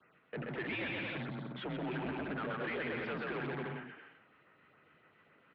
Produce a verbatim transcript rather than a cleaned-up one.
Som